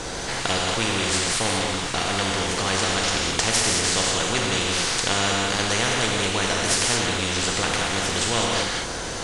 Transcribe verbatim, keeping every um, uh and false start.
uh, queries from uh, a number of guys that have actually been testing the software with me, um, and they have made me aware that this can be used as a black hat method as well.